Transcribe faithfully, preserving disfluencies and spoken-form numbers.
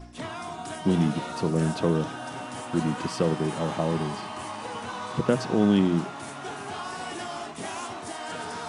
We need to learn Torah. We need to celebrate our holidays. But that's only